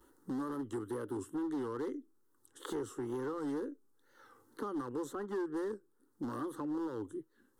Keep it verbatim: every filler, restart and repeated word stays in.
너랑 집대도 웃는 게 요래 제수예로에 다 나보 산지에 나랑 상문 나오기